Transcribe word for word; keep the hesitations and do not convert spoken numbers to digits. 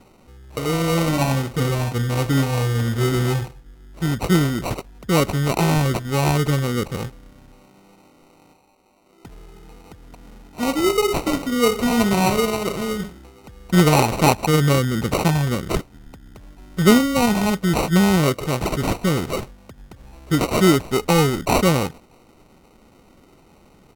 I could have another idea. You too, watching your eyes widen a little. Have you been thinking of coming out lately? Relax after a moment of silence. Then a happy smile crossed his face. His teeth were old, so